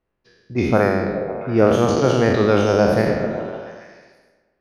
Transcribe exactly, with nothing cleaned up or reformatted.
diferent i els nostres mètodes de defensa